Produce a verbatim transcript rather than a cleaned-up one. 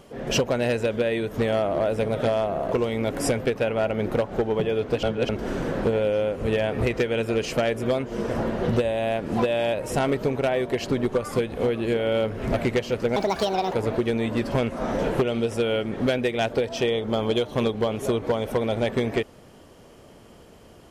Sokkal nehezebb eljutni a, a, ezeknek a kolóinknak Szentpétervárra, mint Krakkóba, vagy adott esetben ugye hét évvel ezelőtt Svájcban, de, de számítunk rájuk, és tudjuk azt, hogy, hogy ö, akik esetleg nem azok ugyanúgy itthon különböző vendéglátóegységekben vagy otthonokban szurkolni fognak nekünk.